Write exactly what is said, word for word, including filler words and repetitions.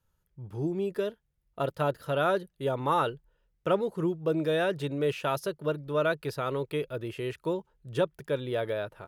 भूमि कर, अर्थात् खराज या माल, प्रमुख रूप बन गया जिनमें शासक वर्ग द्वारा किसानों के अधिशेष को जब्त कर लिया गया था।